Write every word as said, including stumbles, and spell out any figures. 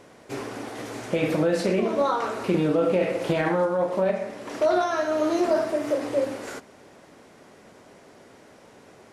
Hey Felicity, hold on. Can you look at camera real quick? Hold on, let me look at the picture.